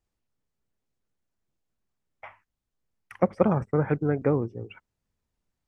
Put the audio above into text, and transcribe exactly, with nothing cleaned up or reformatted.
اه بصراحة أصل أنا أحب إن أنا أتجوز يعني.